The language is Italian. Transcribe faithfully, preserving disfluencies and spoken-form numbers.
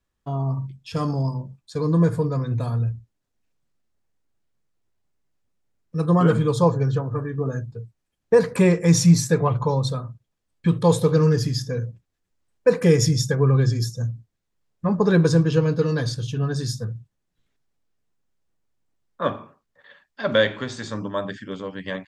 Ah, diciamo, secondo me è fondamentale. Una domanda Sì. filosofica, diciamo, tra virgolette. Perché esiste qualcosa piuttosto che non esiste? Perché esiste quello che esiste? Non potrebbe semplicemente non esserci, non esistere. Ah. Eh beh, queste sono domande filosofiche